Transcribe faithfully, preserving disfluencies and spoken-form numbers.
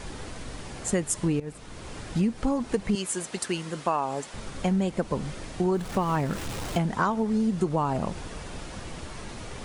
said Squeers. "You poke the pieces between the bars and make up a wood fire, and I'll read the while."